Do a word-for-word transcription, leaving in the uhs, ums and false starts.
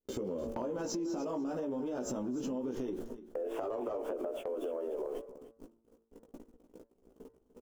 شما آقای مسیحی سلام، من امامی هستم. روز شما بخیر. سلام دارم خدمت شما جناب امامی.